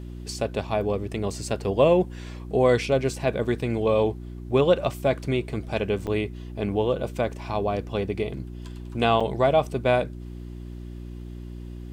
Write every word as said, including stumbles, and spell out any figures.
set to high while everything else is set to low, or should I just have everything low? Will it affect me competitively, and will it affect how I play the game? Now, right off the bat,